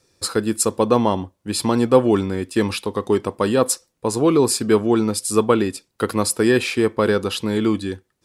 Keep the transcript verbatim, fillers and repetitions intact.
расходиться по домам, весьма недовольные тем, что какой-то паяц позволил себе вольность заболеть, как настоящие порядочные люди.